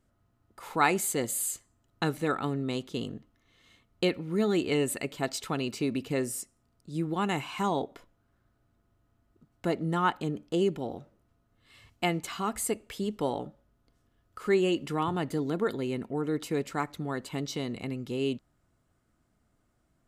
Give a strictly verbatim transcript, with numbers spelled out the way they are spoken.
crisis of their own making. It really is a catch twenty-two because you want to help, but not enable. And toxic people create drama deliberately in order to attract more attention and engage.